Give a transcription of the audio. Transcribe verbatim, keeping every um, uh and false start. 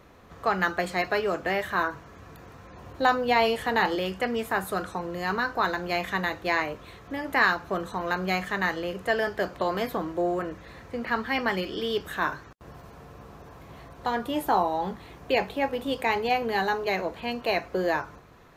ก่อนนำไปใช้ประโยชน์ด้วยค่ะลำไยขนาดเล็กจะมีสัดส่วนของเนื้อมากกว่าลำไยขนาดใหญ่เนื่องจากผลของลำไยขนาดเล็กเจริญเติบโตไม่สมบูรณ์จึงทำให้เมล็ดรีบค่ะตอนที่สองเปรียบเทียบวิธีการแยกเนื้อลำไยอบแห้งแกะเปลือก